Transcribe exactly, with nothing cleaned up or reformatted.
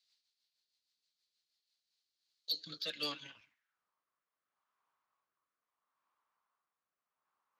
Il coltellone.